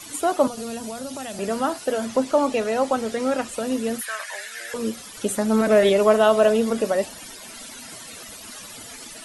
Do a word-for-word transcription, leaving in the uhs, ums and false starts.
Eso como que me las guardo para mí nomás, pero después como que veo cuando tengo razón y pienso, uy, quizás no me lo debería haber guardado para mí porque parece